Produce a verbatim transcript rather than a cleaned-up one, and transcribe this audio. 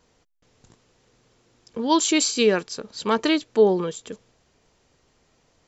волчье сердце смотреть полностью